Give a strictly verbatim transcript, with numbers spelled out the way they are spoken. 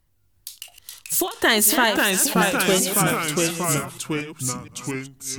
Four times five times five twenty.